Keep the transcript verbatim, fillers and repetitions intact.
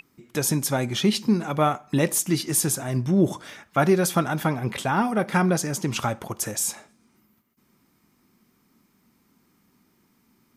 Das sind zwei Geschichten, aber letztlich ist es ein Buch. War dir das von Anfang an klar oder kam das erst im Schreibprozess?